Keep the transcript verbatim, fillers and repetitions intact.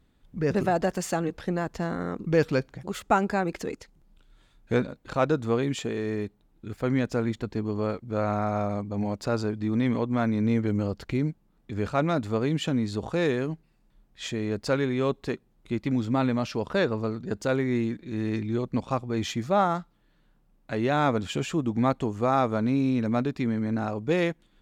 בהחלט. בוועדת הסל מבחינת הגושפנקה המקצועית. כן, אחד הדברים שלפעמים יצא להשתתף במועצה זה דיונים מאוד מעניינים ומרתקים, ואחד מהדברים שאני זוכר, שיצא לי להיות, כי הייתי מוזמן למשהו אחר, אבל יצא לי להיות נוכח בישיבה, היה, ואני חושב שהוא דוגמה טובה, ואני למדתי ממנה הרבה,